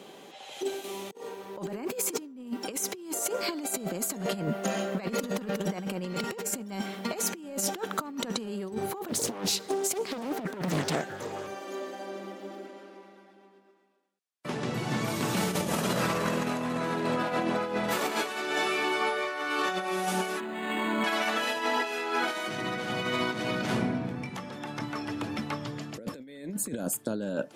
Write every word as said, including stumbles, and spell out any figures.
ඔබ රැඳී සිටින්නේ S B S සිංහල සේවය සමගින්. වැඩිදුර තොරතුරු දැන ගැනීමට පිවිසෙන්න s b s dot com dot a u forward slash Sinhala web. ප්‍රථමයෙන් සිරස්තල